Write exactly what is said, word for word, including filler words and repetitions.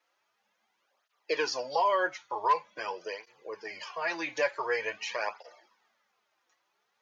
It is a large Baroque building with a highly decorated chapel.